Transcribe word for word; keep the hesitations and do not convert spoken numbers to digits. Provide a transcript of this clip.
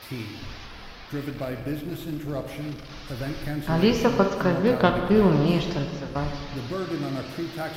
Алиса, подскажи, как ты умеешь танцевать.